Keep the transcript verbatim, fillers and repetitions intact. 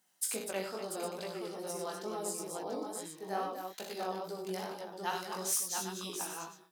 keď prechodové obdobie medzi letom a zimou, teda takého obdobia ľahkosti a